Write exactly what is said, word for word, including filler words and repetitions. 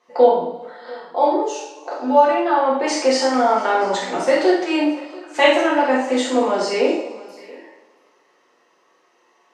κόμμα. Όμως, μπορεί να πεις και σε έναν ανάγνωστο σκηνοθέτη ότι θα ήθελα να καθίσουμε μαζί